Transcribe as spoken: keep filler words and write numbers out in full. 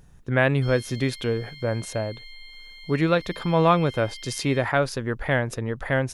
The man who had seduced her then said, "Would you like to come along with us to see the house of your parents and your parents'